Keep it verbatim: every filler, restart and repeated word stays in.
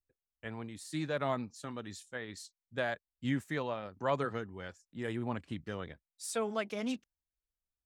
And when you see that on somebody's face that you feel a brotherhood with, yeah, you want to keep doing it. So like any